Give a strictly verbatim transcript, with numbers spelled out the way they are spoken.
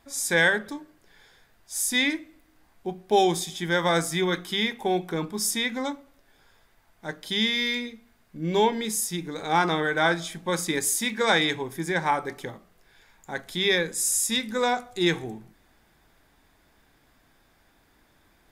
certo? Se o post estiver vazio aqui com o campo sigla, aqui nome sigla. Ah, não, na verdade, tipo assim, é sigla erro. Eu fiz errado aqui, ó. Aqui é sigla erro.